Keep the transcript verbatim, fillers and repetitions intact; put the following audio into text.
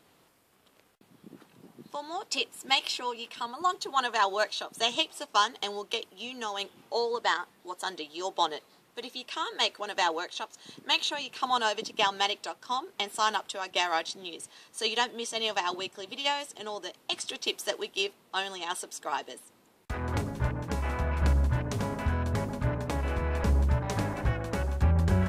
For more tips, make sure you come along to one of our workshops. They're heaps of fun and will get you knowing all about what's under your bonnet. But if you can't make one of our workshops, make sure you come on over to galmatic dot com and sign up to our Garage News so you don't miss any of our weekly videos and all the extra tips that we give only our subscribers.